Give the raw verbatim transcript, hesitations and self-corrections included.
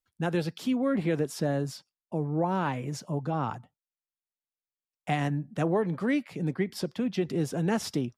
Now, there's a key word here that says, arise, O God. And that word in Greek, in the Greek Septuagint, is anesti.